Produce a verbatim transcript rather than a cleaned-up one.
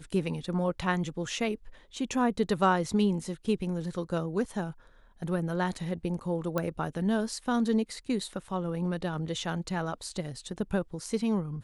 Giving it a more tangible shape, she tried to devise means of keeping the little girl with her, and when the latter had been called away by the nurse, found an excuse for following Madame de Chantelle upstairs to the purple sitting-room.